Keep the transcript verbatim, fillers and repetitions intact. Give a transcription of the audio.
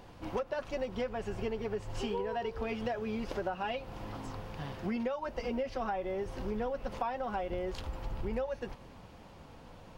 What that's going to give us is going to give us T. You know that equation that we use for the height? We know what the initial height is. We know what the final height is. We know what the